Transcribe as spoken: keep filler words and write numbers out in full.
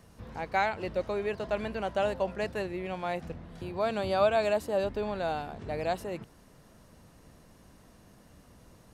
Acá le tocó vivir totalmente una tarde completa del Divino Maestro. Y bueno, y ahora gracias a Dios tuvimos la, la gracia de que